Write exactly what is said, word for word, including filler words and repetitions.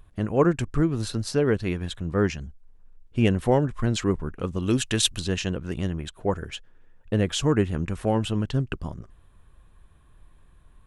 In order to prove the sincerity of his conversion, he informed Prince Rupert of the loose disposition of the enemy's quarters, and exhorted him to form some attempt upon them.